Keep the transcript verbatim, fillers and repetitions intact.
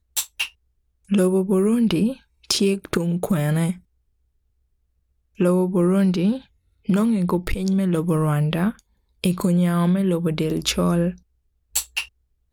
Lobo Burundi tye tung kwene. Lobo Burundi nongo i kupiny me lobo Rwanda i kunyao me lobo del col.